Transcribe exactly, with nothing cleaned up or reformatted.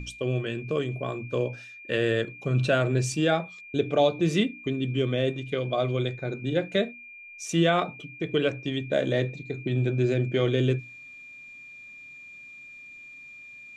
questo momento, in quanto eh, concerne sia le protesi, quindi biomediche o valvole cardiache, sia tutte quelle attività elettriche, quindi ad esempio le